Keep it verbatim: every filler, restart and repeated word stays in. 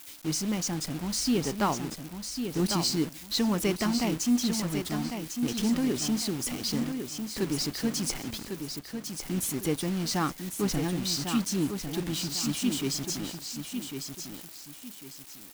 也是迈向成功事业的道路。尤其是生活在当代经济社会中，每天都有新事物产生，特别是科技产品。因此，在专业上，若想要与时俱进，就必须持续学习技能。